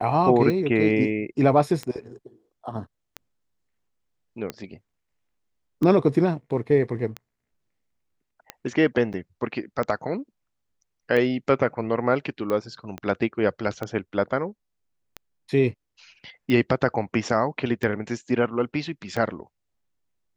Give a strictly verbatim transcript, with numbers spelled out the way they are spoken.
Ah, ok, ok. Y, porque, y la base es de... Ajá. no, sí. No, no, continúa. ¿Por qué? Porque... Es que depende, porque patacón, hay patacón normal que tú lo haces con un platico y aplastas el plátano, Sí. y hay patacón pisado que literalmente es tirarlo al piso y pisarlo.